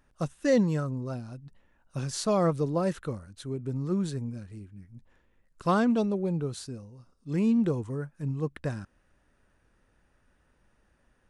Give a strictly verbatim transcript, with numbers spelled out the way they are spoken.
A thin young lad, a hussar of the Life Guards who had been losing that evening, climbed on the window sill, leaned over, and looked down.